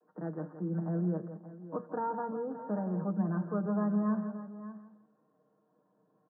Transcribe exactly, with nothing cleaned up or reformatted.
Stradza syn Eliot. O správaní, ktoré je hodné nasledovania,